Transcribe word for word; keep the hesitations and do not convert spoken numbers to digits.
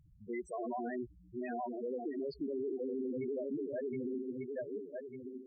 It's online now.